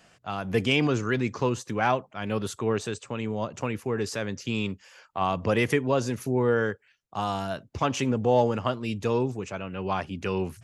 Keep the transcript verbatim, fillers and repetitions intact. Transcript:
Uh, the game was really close throughout. I know the score says twenty-one, twenty-four to seventeen, uh, but if it wasn't for uh, punching the ball when Huntley dove, which I don't know why he dove